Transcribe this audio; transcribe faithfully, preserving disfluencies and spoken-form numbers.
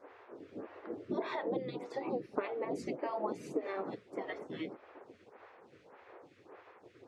What happened next to him five minutes ago was now terrifying.